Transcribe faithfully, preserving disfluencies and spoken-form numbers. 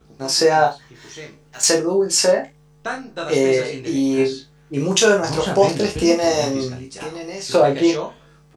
O sea, hacer dulce eh, y, y muchos de nuestros postres tienen, tienen eso aquí.